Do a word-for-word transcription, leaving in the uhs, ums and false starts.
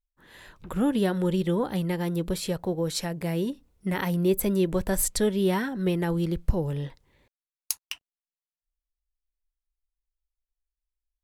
Gloria Mũrirũ ainaga nyĩmbo cia kũgoca Ngai na ainĩte nyĩmbo ta Story ya mena Willy Paul.